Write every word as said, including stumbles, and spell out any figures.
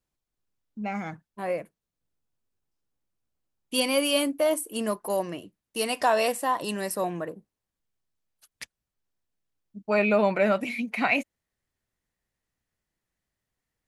Ajá. A ver. Tiene dientes y no come. Tiene cabeza y no es hombre. Pues los hombres no tienen cabeza.